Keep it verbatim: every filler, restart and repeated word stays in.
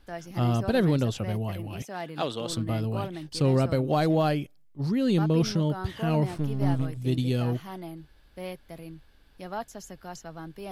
Uh, but everyone knows Rabbi Y Y. That was awesome, by the way. So Rabbi Y Y, really emotional, powerful moving video.